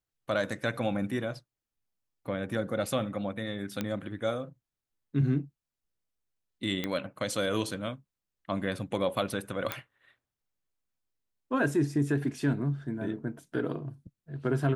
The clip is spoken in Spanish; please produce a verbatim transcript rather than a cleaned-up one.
para detectar como mentiras, con el latido del corazón, como tiene el sonido amplificado. Ujú. Y bueno, con eso deduce, ¿no? Aunque es un poco falso esto, pero bueno. Bueno, sí, ciencia ficción, ¿no? Final de Sí. cuentas, pero, eh, pero es algo